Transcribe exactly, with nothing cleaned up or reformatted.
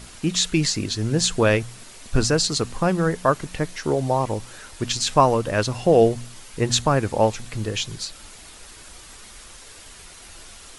Each species, in this way, possesses a primary architectural model which is followed as a whole in spite of altered conditions.